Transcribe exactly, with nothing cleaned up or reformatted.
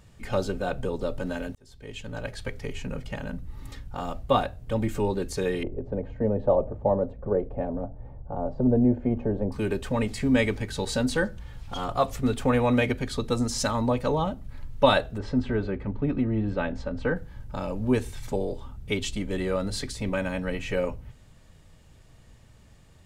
because of that buildup and that anticipation, that expectation of Canon. Uh, but don't be fooled, it's, a, it's an extremely solid performance, great camera. Uh, some of the new features include a twenty-two megapixel sensor, uh, up from the twenty-one megapixel. It doesn't sound like a lot, but the sensor is a completely redesigned sensor uh, with full H D video and the sixteen by nine ratio.